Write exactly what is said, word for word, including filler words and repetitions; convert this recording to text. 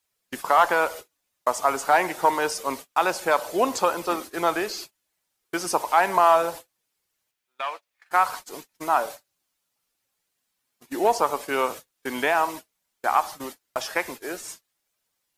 die Frage, was alles reingekommen ist, und alles fährt runter innerlich, bis es auf einmal laut kracht und knallt. Und die Ursache für den Lärm, der absolut erschreckend ist,